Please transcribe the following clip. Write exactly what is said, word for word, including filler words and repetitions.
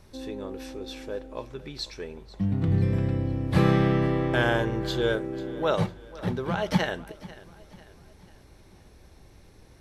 finger on the first fret of the B string. And, uh, well, in the right hand,